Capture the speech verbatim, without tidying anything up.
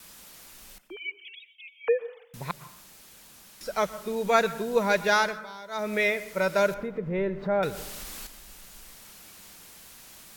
अक्टूबर दू हजार बारह में प्रदर्शित भेल छल।